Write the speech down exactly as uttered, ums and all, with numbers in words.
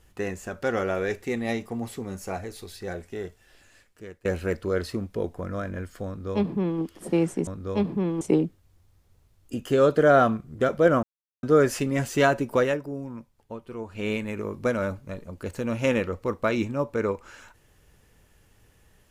tensa, pero a la vez tiene ahí como su mensaje social que, que te retuerce un poco, ¿no? En el fondo. Uh-huh. Sí, sí. Fondo. Uh-huh. Sí. ¿Y qué otra? Ya, bueno, hablando del cine asiático, ¿hay algún otro género? Bueno, aunque este no es género, es por país, ¿no? Pero